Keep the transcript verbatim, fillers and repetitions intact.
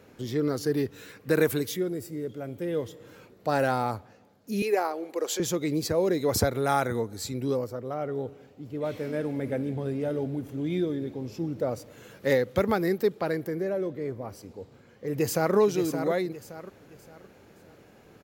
Hicieron una serie de reflexiones y de planteos para ir a un proceso que inicia ahora y que va a ser largo, que sin duda va a ser largo y que va a tener un mecanismo de diálogo muy fluido y de consultas eh, permanentes para entender algo que es básico. El desarrollo de Uruguay...